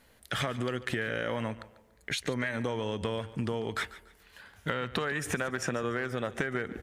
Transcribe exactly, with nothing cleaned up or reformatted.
hard work je ono što mene dovelo do, do ovoga. E, to je istina, ja bih se nadovezao na tebe.